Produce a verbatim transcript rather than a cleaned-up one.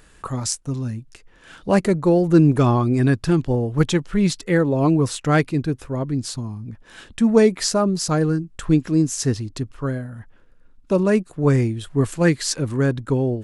across the lake, like a golden gong in a temple, which a priest ere long will strike into throbbing song, to wake some silent, twinkling city to prayer. The lake waves were flakes of red gold,